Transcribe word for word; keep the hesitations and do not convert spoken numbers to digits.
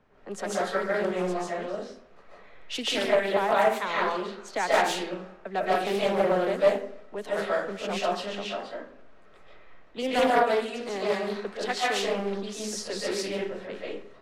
in Suncoast, Virginia, Los Angeles. She carried a five-pound statue of La Virgen de Guadalupe with her from shelter to shelter. Linda believed in the protection and peace associated with her faith.